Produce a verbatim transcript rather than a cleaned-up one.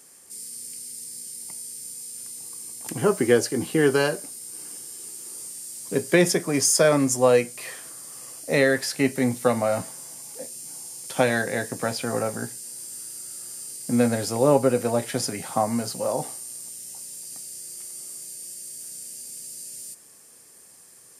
I hope you guys can hear that. It basically sounds like air escaping from a tire air compressor or whatever. And then there's a little bit of electricity hum as well.